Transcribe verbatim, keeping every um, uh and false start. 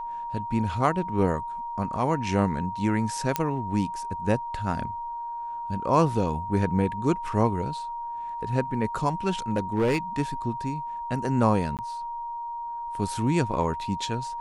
had been hard at work on our German during several weeks at that time, and although we had made good progress, it had been accomplished under great difficulty and annoyance, for three of our teachers